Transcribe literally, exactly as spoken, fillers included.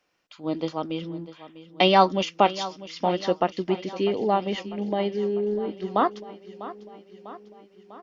Tu andas lá mesmo, andas lá mesmo em algumas partes, principalmente a parte do B T T, lá mesmo no meio de, do mato.